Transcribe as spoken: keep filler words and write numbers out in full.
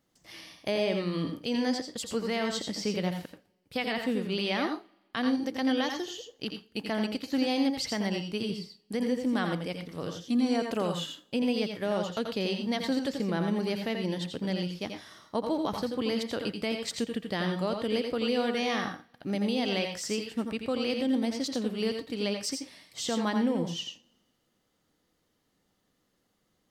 Ε, είναι ένας σπουδαίος συγγραφέας. Πια γράφει βιβλία. Αν δεν κάνω λάθος, η, η κανονική του δουλειά είναι ψυχαναλυτής. Δεν, δεν θυμάμαι τι ακριβώς. Είναι ιατρός. Είναι ιατρός, οκ. Okay. Ναι, αυτό δεν το θυμάμαι, μου διαφεύγει να σου πω την αλήθεια. Όπου αυτό που λέει στο It Takes Two to Tango το λέει πολύ ωραία με μία λέξη. Χρησιμοποιεί πολύ έντονα μέσα στο βιβλίο του τη λέξη σωμανούς.